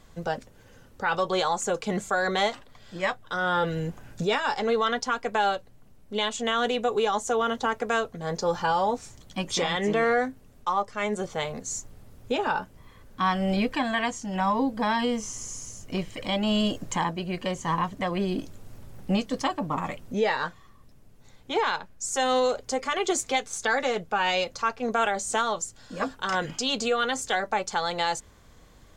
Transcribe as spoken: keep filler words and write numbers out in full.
but probably also confirm it. Yep. Um, yeah, and we want to talk about nationality, but we also want to talk about mental health, exactly. gender, all kinds of things. Yeah. And you can let us know, guys, if any topic you guys have that we need to talk about it. Yeah. Yeah. So to kind of just get started by talking about ourselves, yep. um, Dee, do you want to start by telling us